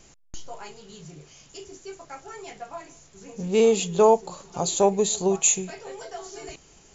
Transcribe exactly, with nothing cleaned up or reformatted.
вещдок особый случай.